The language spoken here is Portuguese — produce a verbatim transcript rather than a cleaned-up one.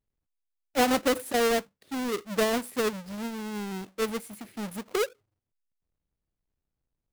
é uma pessoa que gosta de exercício físico.